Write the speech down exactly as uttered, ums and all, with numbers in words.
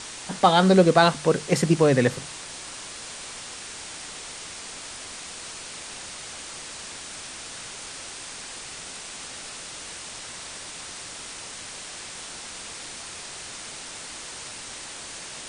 pagando lo que pagas por ese tipo de teléfono.